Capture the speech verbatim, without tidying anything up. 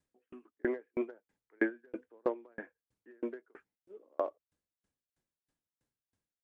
kengəsində prezident Soronbay yerində